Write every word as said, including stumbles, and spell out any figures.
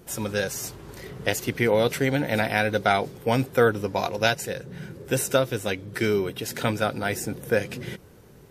some of this S T P oil treatment, and I added about one third of the bottle. That's it. This stuff is like goo. It just comes out nice and thick.